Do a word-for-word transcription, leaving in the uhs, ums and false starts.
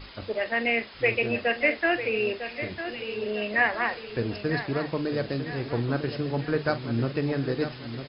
Curasanes pequeñitos esos y, y nada más. Pero ustedes que iban con media con una pensión completa no tenían derecho, ¿no?